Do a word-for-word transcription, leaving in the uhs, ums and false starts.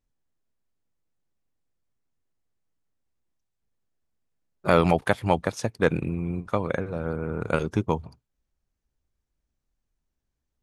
ờ một cách một cách xác định có vẻ là ở thuyết phục.